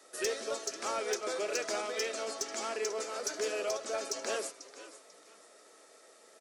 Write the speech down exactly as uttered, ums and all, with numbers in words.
Abierto corre caminos, arriba unas piedrotas.